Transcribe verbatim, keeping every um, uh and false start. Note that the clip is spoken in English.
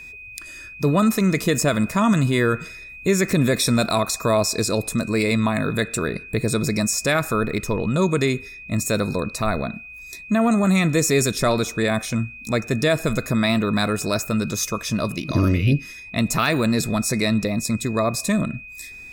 The one thing the kids have in common here is a conviction that Oxcross is ultimately a minor victory, because it was against Stafford, a total nobody, instead of Lord Tywin. Now, on one hand, this is a childish reaction. Like, the death of the commander matters less than the destruction of the army, mm-hmm. and Tywin is once again dancing to Robb's tune.